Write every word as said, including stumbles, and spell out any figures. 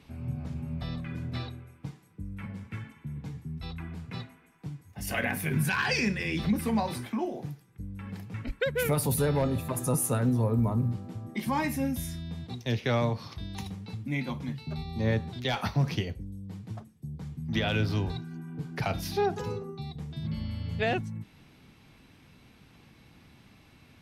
Was soll das denn sein, ey? Ich muss doch mal aufs Klo. Ich weiß doch selber nicht, was das sein soll, Mann. Ich weiß es. Ich auch. Nee, doch nicht. Nee, ja, okay. Die alle so. Katze? Jetzt?